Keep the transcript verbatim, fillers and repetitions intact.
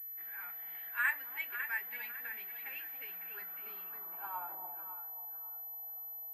Uh, I was thinking about doing some encasing with these uh,